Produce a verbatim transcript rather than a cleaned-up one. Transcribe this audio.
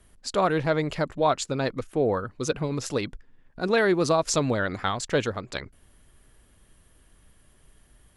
Stoddard, having kept watch the night before, was at home asleep, and Larry was off somewhere in the house treasure hunting.